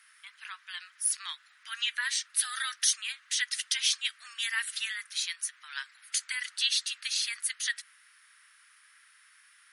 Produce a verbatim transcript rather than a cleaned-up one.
problem smogu, ponieważ corocznie przedwcześnie umiera wiele tysięcy Polaków. czterdzieści tysięcy przed